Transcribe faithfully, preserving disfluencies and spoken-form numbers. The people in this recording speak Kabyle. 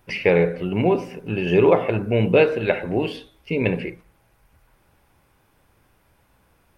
Tekriṭ, lmut, leǧruḥ, lbumbat, leḥbus, timenfi.